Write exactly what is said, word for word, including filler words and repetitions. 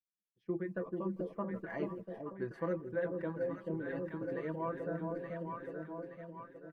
شوف انت بتقعد تتفرج عادي، بتتفرج بتلاقي بكام، بتلاقيها مرة، بتلاقيها مرة.